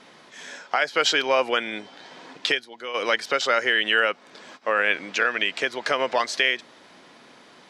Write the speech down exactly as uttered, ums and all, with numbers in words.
I especially love when kids will go, like especially out here in Europe or in Germany, kids will come up on stage